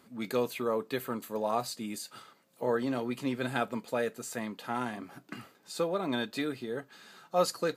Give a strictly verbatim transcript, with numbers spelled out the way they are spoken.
we go throughout different velocities, or you know, we can even have them play at the same time. So what I'm going to do here, I'll just click